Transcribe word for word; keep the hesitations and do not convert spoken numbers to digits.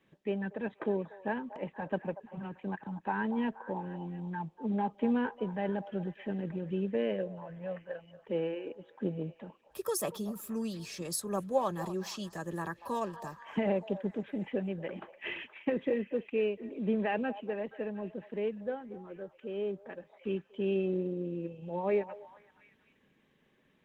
appena trascorsa è stata proprio un'ottima campagna con una, un'ottima e bella produzione di olive e un olio veramente squisito. Che cos'è che influisce sulla buona riuscita della raccolta? Eh, che tutto funzioni bene, nel senso che d'inverno ci deve essere molto freddo, di modo che i parassiti muoiono